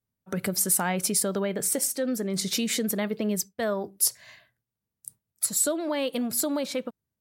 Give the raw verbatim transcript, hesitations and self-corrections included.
fabric of society. So the way that systems and institutions and everything is built to some way, in some way, shape, or